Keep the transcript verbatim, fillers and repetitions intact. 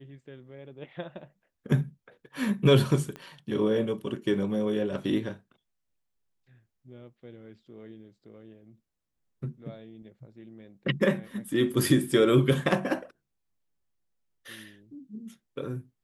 Dijiste el verde. No lo sé. Yo, bueno, porque no me voy a la fija. No, pero estuvo bien, estuvo bien. Lo adiviné fácilmente. A ver, Sí, aquí. pusiste oruga. Sí.